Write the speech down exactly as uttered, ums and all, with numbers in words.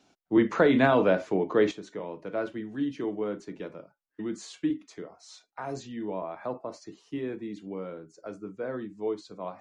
We pray now, therefore, gracious God, that as we read your word together, you would speak to us as you are. Help us to hear these words as the very voice of our